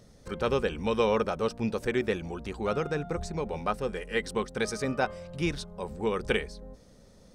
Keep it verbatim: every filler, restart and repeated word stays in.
Disfrutado del modo Horda dos punto cero y del multijugador del próximo bombazo de Xbox trescientos sesenta, Gears of War tres.